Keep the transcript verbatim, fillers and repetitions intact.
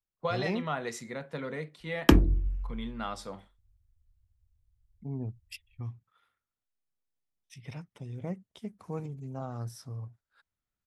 Quale Mm? animale si gratta le orecchie con il naso? Oh mio Dio. Si gratta le orecchie con il naso.